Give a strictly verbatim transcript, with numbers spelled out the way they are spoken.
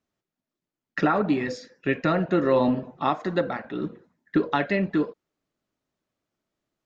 Claudius returned to Rome after the battle to attend to